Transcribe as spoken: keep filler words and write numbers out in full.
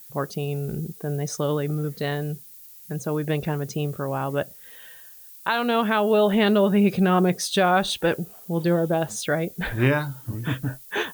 fourteen, and then they slowly moved in. And so we've been kind of a team for a while, but I don't know how we'll handle the economics, Josh, but we'll do our best, right? Yeah.